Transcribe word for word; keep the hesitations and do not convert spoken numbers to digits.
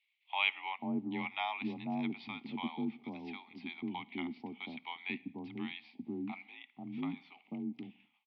Hi everyone, you are now listening to episode twelve of the Tilton to the podcast, hosted by me, Tabriz, and me, Faisal.